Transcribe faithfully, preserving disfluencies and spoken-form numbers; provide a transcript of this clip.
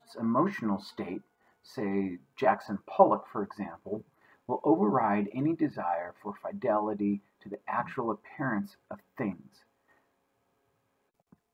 emotional state, say Jackson Pollock, for example, will override any desire for fidelity to the actual appearance of things.